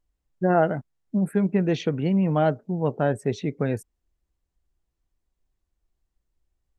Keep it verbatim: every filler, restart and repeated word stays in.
Cara, um filme que me deixou bem animado, com vontade de assistir e conhecer.